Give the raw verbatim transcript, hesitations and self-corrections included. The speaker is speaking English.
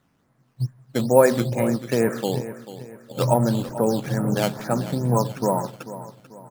The boy became fearful; the omen told him that something was wrong.